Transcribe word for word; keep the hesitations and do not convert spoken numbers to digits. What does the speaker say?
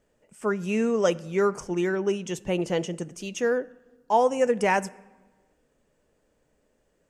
for you, like you're clearly just paying attention to the teacher. All the other dads